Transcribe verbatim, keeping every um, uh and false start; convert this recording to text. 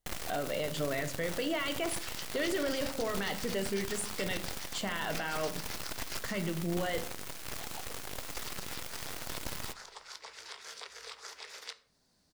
of Angela Lansbury. But yeah, I guess there isn't really a format to this. We're just gonna chat about kind of what